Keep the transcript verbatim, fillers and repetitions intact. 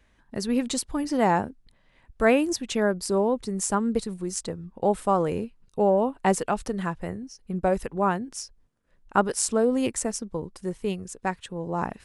As we have just pointed out, brains which are absorbed in some bit of wisdom or folly, or, as it often happens, in both at once, are but slowly accessible to the things of actual life.